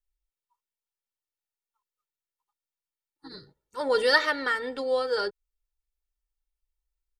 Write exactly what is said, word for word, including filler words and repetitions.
嗯，我觉得还蛮多的。